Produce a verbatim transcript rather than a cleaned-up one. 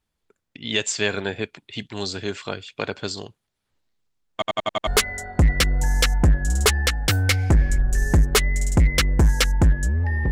Jetzt wäre eine Hyp Hypnose hilfreich bei der Person.